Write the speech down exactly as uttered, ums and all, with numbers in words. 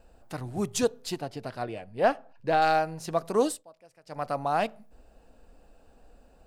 terwujud cita-cita kalian ya. Dan simak terus podcast Kacamata Mike